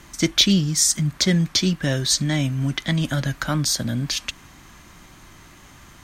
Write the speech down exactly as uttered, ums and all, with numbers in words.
The cheese in Tim Tebow's name with any other consonant